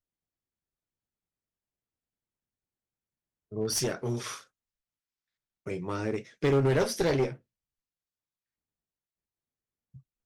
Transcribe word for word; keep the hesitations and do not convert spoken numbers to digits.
Rusia, uff, fue madre. Pero no era Australia.